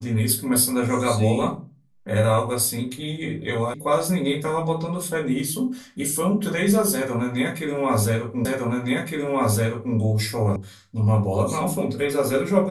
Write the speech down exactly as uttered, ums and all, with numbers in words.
início, começando a jogar bola, Sim. era algo assim que eu acho que quase ninguém estava botando fé nisso. E foi um três a zero, né? Nem aquele um a zero com zero, né? Nem aquele um a zero com gol chorando numa bola. Não, foi um três a zero